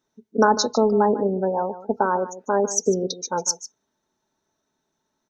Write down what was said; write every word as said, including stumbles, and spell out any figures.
Magical Lightning Rail provides high-speed transport.